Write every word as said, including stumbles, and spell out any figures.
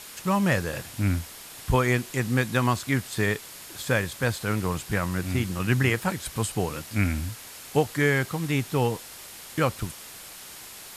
ska ha med där. Mm. På ett, ett, med, där man ska utse Sveriges bästa ungdomsprogram med mm. tiden. Och det blev faktiskt På spåret. Mm. Och eh, kom dit då. Jag tog